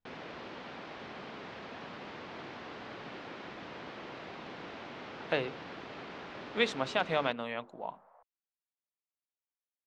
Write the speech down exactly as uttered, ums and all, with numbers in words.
哎，为什么夏天要买能源股啊？